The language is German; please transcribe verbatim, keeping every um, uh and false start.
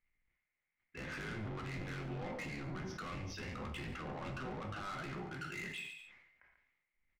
Der Film wurde in Milwaukee, Wisconsin und in Toronto, Ontario gedreht.